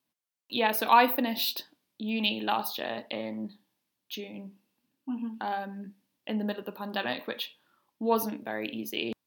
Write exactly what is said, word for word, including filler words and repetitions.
yeah, so I finished uni last year in June, mm-hmm. um, in the middle of the pandemic, which wasn't very easy.